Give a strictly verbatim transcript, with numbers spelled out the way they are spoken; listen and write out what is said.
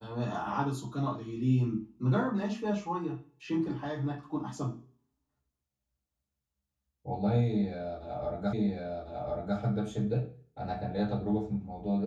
آآ عدد سكانها قليلين، نجرّب نعيش فيها شوية، مش يمكن الحياة هناك تكون أحسن؟ والله آه، أرجح أرجح لك ده بشدة. أنا كان ليا تجربة في الموضوع